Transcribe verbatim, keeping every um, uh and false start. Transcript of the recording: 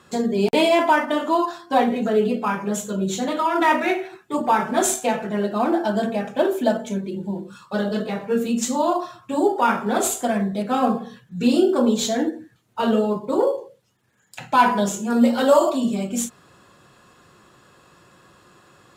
दे रहे हैं पार्टनर को तो एंट्री बनेगी partners commission account debit to partners capital account अगर कैपिटल फ्लक्चुएटिंग हो, और अगर कैपिटल फिक्स हो to partners current account being commission aloe to partners. हमने अलो की है किस